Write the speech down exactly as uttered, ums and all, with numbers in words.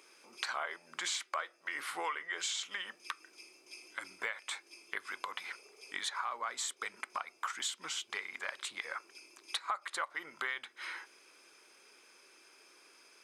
time despite me falling asleep. And that, everybody, is how I spent my Christmas Day that year, tucked up in bed,